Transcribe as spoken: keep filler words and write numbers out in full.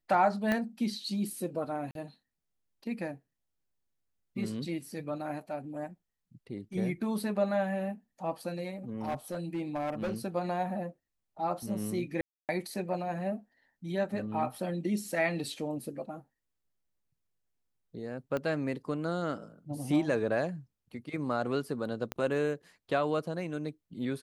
ताजमहल किस चीज से बना है? ठीक है। किस हम्म। चीज से बना है ताजमहल? ठीक है। ईंटों से बना है, option A. Hmm. Option B marble हम्म। से बना है। ऑप्शन सी हम्म। ग्रेनाइट से बना है। या फिर हम्म। ऑप्शन डी सैंड स्टोन से बना यार पता है मेरे को ना, है। सी हाँ। लग रहा है, क्योंकि मार्बल से बना था। पर क्या हुआ था ना, इन्होंने यूज